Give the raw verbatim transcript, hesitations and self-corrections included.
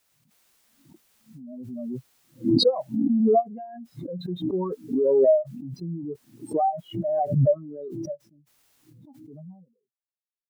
So, alright guys, thanks for support. We'll uh, continue with flashback burn rate testing after the holidays.